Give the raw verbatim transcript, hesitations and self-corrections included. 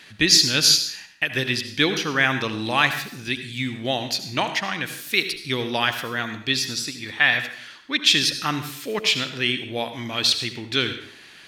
business that is built around the life that you want, not trying to fit your life around the business that you have, which is unfortunately what most people do.